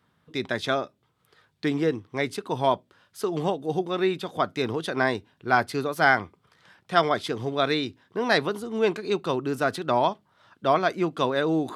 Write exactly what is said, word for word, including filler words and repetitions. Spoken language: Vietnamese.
tiền tài trợ. Tuy nhiên, ngay trước cuộc họp, sự ủng hộ của Hungary cho khoản tiền hỗ trợ này là chưa rõ ràng. Theo Ngoại trưởng Hungary, nước này vẫn giữ nguyên các yêu cầu đưa ra trước đó. Đó là yêu cầu e u